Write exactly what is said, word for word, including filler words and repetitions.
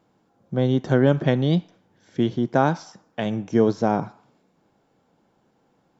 Mediterranean Penne Fajitas and Gyoza